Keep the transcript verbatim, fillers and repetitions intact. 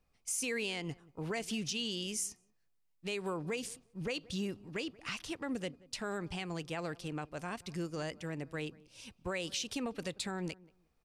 Syrian refugees. They were rape, rape, you, rape. I can't remember the term Pamela Geller came up with. I have to Google it during the break. break. She came up with a term that